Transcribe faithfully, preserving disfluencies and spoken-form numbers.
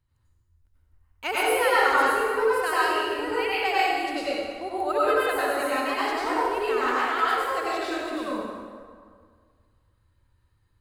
એસ.બી.આઈ પાસે ખૂબ જ સારી ઇન્ટરનેટ પેકેજ છે. હું કોઈ પણ સમસ્યાને ઝડપથી નાનામાં જ કરી શકું છું.